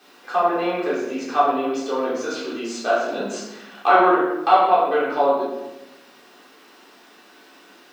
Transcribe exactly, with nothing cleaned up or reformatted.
common name because these common names don't exist for these specimens. I were, I'm probably going to call it the